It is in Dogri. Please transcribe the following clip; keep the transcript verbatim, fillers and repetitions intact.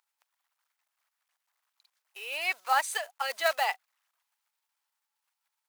एह् बस अजब ऐ।